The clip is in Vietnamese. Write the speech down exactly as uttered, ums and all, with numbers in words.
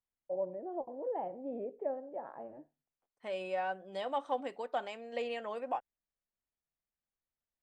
ồn nữa, nó không muốn làm gì hết trơn vậy. Thì ờ, nếu mà không thì cuối tuần em ly leo núi với bọn